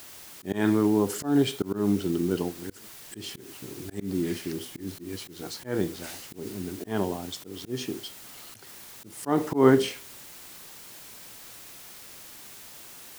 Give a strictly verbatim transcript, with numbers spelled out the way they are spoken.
And we will furnish the rooms in the middle with issues. We'll name the issues, use the issues as headings, actually, and then analyze those issues. The front porch